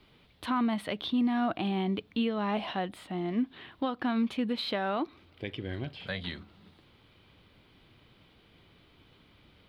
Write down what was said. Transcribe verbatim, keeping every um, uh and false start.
Thomas Aquino and Eli Hudson. Welcome to the show. Thank you very much. Thank you.